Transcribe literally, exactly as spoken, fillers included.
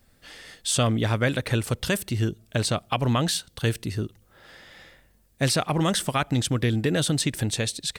som jeg har valgt at kalde for driftighed, altså abonnementsdriftighed. Altså abonnementsforretningsmodellen, den er sådan set fantastisk.